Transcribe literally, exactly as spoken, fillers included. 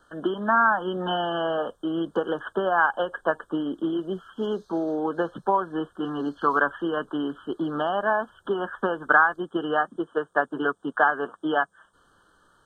Ντίνα είναι η τελευταία έκτακτη είδηση που δεσπόζει στην ειδησιογραφία της ημέρας και χθες βράδυ κυριάρχησε στα τηλεοπτικά δελτία